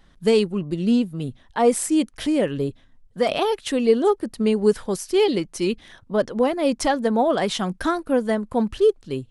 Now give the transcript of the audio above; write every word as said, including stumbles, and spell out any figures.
they will believe me. I see it clearly. They actually look at me with hostility, but when I tell them all, I shall conquer them completely.